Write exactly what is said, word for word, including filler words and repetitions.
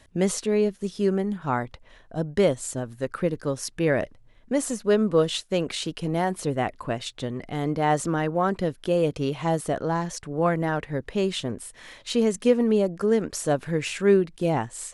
Mystery of the human heart, abyss of the critical spirit. Missus Wimbush thinks she can answer that question, and as my want of gaiety has at last worn out her patience, she has given me a glimpse of her shrewd guess.